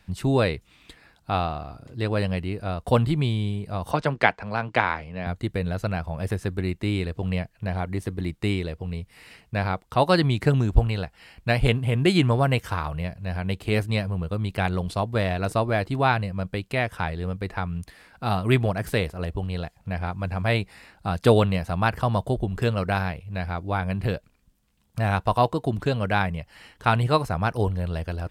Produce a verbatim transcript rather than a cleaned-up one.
ช่วยเอ่อเรียกว่ายังไงดีเอ่อคนที่มีเอ่อข้อจำกัดทางร่างกายนะครับที่เป็นลักษณะของ accessibility อะไรพวกนี้นะครับ disability อะไรพวกนี้นะครับเขาก็จะมีเครื่องมือพวกนี้แหละนะเห็นเห็นได้ยินมาว่าในข่าวเนี้ยนะครับในเคสเนี้ยมันเหมือนก็มีการลงซอฟต์แวร์แล้วซอฟต์แวร์ที่ว่าเนี่ยมันไปแก้ไขหรือมันไปทำเอ่อ remote access อะไรพวกนี้แหละนะครับมันทำให้โจรเนี่ยสามารถเข้ามาควบคุมเครื่องเราได้นะครับว่างั้นเถอะนะครับพอเขาก็คุมเครื่องเราได้เนี่ยคราวนี้เขาก็สามารถโอนเงินอะไรกันแล้ว